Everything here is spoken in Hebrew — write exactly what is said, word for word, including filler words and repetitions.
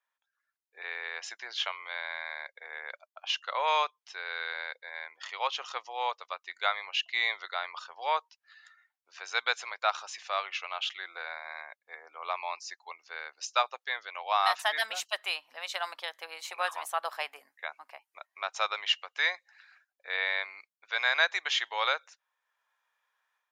עשיתי שם השקעות, מחירות של חברות, עבדתי גם עם משקיעים וגם עם החברות, וזה בעצם הייתה החשיפה הראשונה שלי לעולם ההון סיכון וסטארט-אפים, ונורא אהבתי. מהצד המשפטי, למי שלא מכיר, שיבולת זה משרד עורכי דין. כן, מהצד המשפטי, ונהניתי בשיבולת,